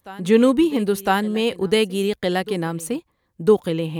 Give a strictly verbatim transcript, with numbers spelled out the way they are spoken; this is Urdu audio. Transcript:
جنوبی ہندوستان میں ادے گیری قلعہ کے نام سے دو قلعے ہیں۔